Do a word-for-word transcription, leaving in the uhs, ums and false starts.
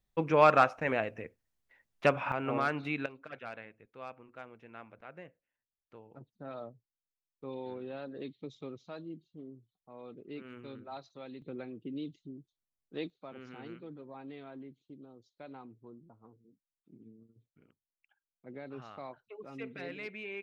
लोग जो और रास्ते में आए थे, जब हनुमान जी अच्छा। लंका जा रहे थे, तो आप उनका मुझे नाम बता दें? तो अच्छा, तो हुँ, यार एक तो सुरसा जी थी, और एक हुँ, तो हुँ। लास्ट वाली तो लंकिनी थी, और एक हुँ, हुँ, परछाई हुँ, को डुबाने वाली थी, मैं उसका नाम भूल रहा हूँ। हम्म, हुँ। अगर उसका हाँ, नहीं, उससे ऑप्शन दे पहले दो। भी एक